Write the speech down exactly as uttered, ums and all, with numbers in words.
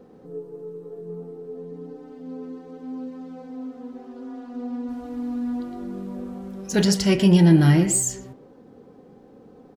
So just taking in a nice